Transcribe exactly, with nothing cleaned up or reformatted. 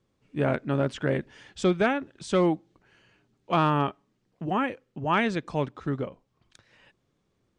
Yeah, no, that's great. So that, so uh, why why is it called Krugo?